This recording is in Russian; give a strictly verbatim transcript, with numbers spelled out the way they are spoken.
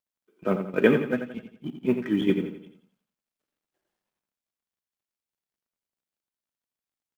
транспарентности и инклюзивности.